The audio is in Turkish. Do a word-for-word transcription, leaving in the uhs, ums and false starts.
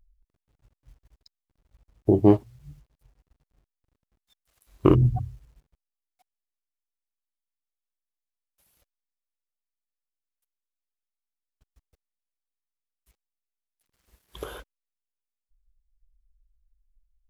Hı hı. Hı.